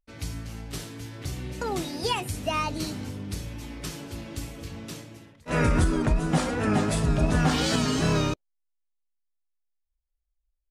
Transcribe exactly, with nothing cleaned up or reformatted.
Oh, yes, Daddy.